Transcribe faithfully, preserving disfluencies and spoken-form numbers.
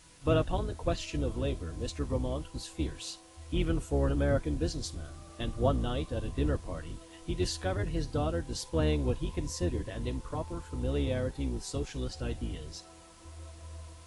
But upon the question of labor, Mister Vermont was fierce, even for an American businessman, and one night at a dinner party, he discovered his daughter displaying what he considered an improper familiarity with socialist ideas.